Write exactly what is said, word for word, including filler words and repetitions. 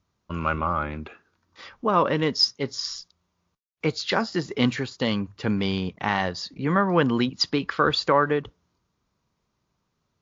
on my mind. Well, and it's it's it's just as interesting to me as, you remember when LeetSpeak first started?